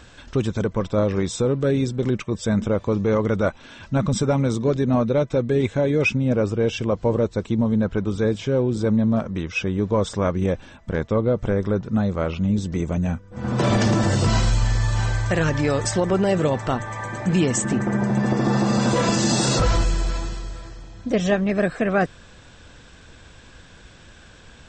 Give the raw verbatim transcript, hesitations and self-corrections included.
Čućete reportažu iz Srba i izbjegličkog centra kod Beograda. Nakon sedamnaest godina od rata B i H još nije razrešila povratak imovine preduzeća u zemljama bivše Jugoslavije. Pre toga pregled najvažnijih zbivanja. Radio Slobodna Evropa. Vijesti. Državni vrh Hrvatske